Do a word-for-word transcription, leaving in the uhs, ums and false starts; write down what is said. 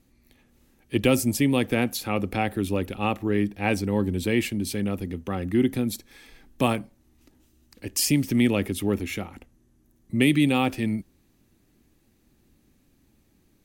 It doesn't seem like that's how the Packers like to operate as an organization, to say nothing of Brian Gutekunst, but it seems to me like it's worth a shot. Maybe not in